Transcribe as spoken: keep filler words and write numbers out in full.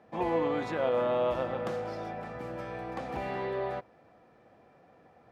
bulacağız.